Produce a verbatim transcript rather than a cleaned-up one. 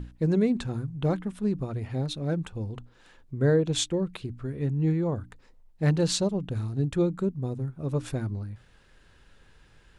In the meantime, Doctor Fleabody has, I am told, married a storekeeper in New York, and has settled down into a good mother of a family.